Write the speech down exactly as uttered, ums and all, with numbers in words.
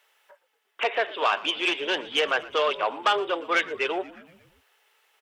텍사스와 미주리주는 이에 맞서 연방정부를 대대로